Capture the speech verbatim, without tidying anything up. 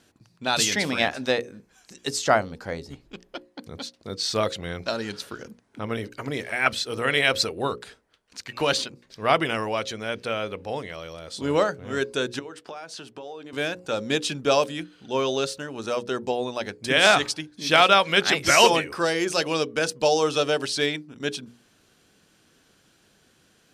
Not Ian's streaming friend. The, it's driving me crazy. That's that sucks, man. Not Ian's friend. How many how many apps are there? Any apps that work? It's a good question. Robbie and I were watching that uh, the bowling alley last night. We were. Yeah. We were at the George Plaster's bowling event. Uh, Mitch in Bellevue, loyal listener, was out there bowling like a two sixty. Yeah. Shout just, out Mitch in Bellevue. Going crazy, like one of the best bowlers I've ever seen. Mitch in